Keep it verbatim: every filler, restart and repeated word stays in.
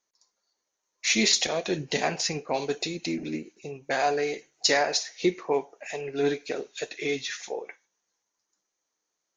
She started dancing competitively in ballet, jazz, hip hop and lyrical at age four.